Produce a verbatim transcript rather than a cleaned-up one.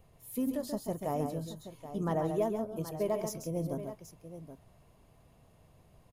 Filtro se acerca a ellos y, maravillado, espera que se queden dormidos.